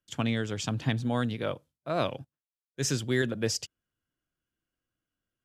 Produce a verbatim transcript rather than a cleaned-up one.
twenty years or sometimes more, and you go, oh, this is weird that this team